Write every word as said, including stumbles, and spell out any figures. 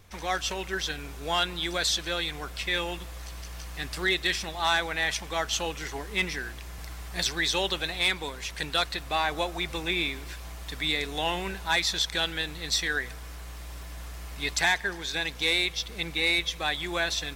Guard soldiers and one U S civilian were killed, and three additional Iowa National Guard soldiers were injured as a result of an ambush conducted by what we believe to be a lone ISIS gunman in Syria. The attacker was then engaged, engaged by U S and